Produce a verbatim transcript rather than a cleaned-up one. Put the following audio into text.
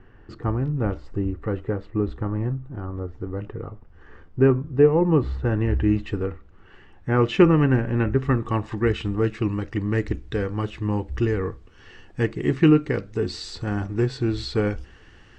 is coming. That's the fresh gas flows coming in, and that's the vented out. They're they're almost uh, near to each other. And I'll show them in a in a different configuration, which will make make it uh, much more clearer. Okay, if you look at this, uh, this is uh,